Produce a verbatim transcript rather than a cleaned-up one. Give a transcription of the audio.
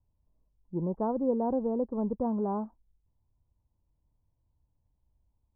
இன்னைக்காவது எல்லாரும் வேலைக்கு வந்துட்டாங்களா?